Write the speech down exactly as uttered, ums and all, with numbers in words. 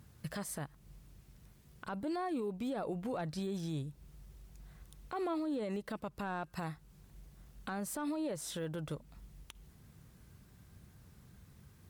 kasa. Abena yɛ obi a obu adeɛ yie. Ama ho yɛ nika papaapa. Ansa ho yɛ sere dodo.